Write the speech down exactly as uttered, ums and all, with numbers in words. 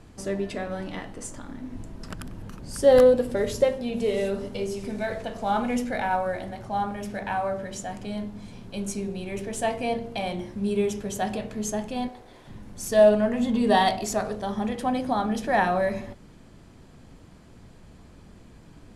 So I'll be traveling at this time. So the first step you do is you convert the kilometers per hour and the kilometers per hour per second into meters per second and meters per second per second. So in order to do that, you start with the one hundred twenty kilometers per hour.